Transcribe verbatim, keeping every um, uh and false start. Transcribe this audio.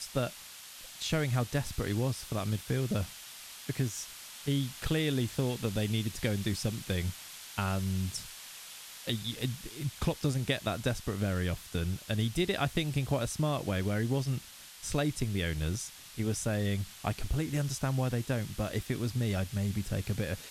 that showing how desperate he was for that midfielder, because he clearly thought that they needed to go and do something, and Klopp doesn't get that desperate very often, and he did it, I think, in quite a smart way, where he wasn't slating the owners. He was saying, I completely understand why they don't, but if it was me, I'd maybe take a bit of...